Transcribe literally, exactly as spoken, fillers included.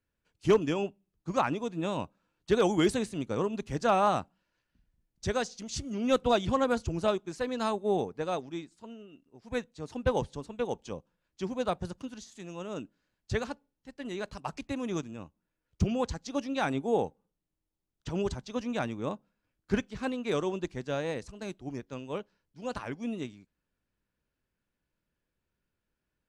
기업 내용 그거 아니거든요. 제가 여기 왜 써 있습니까? 여러분들 계좌 제가 지금 십육 년 동안 이 현업에서 종사하고 있고 세미나하고 내가 우리 선 후배 저 선배가 없죠. 저 선배가 없죠. 지금 후배들 앞에서 큰 소리 칠 수 있는 거는 제가 하, 했던 얘기가 다 맞기 때문이거든요. 종목을 다 찍어준 게 아니고 종목을 다 찍어준 게 아니고요. 그렇게 하는 게 여러분들 계좌에 상당히 도움이 됐던 걸 누가 다 알고 있는 얘기.